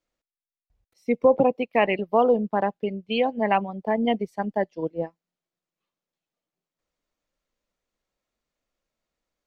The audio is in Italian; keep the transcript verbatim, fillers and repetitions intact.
Si può praticare il volo in parapendio nella montagna di Santa Giulia.